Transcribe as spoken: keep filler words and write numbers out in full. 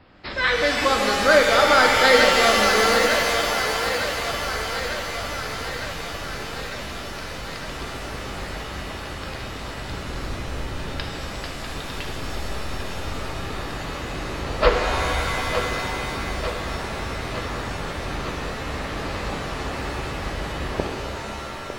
I ain't fucking drink. I might say something good.